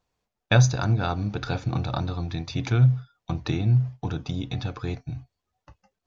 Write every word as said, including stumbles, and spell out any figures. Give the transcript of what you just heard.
Erste Angaben betreffen unter anderem den Titel und den oder die Interpreten.